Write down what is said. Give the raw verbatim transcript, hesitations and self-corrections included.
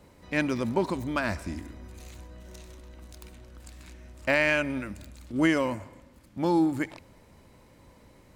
into the book of Matthew. And we'll move